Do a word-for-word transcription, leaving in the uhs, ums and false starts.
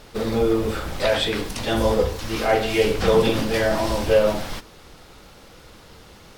remove, actually demo the, the I G A building there on Odell.